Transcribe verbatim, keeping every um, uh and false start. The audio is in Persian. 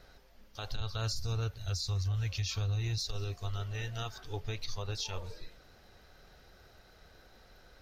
قطر قصد دارد از سازمان کشورهای صادرکننده نفت اوپک خارج شود.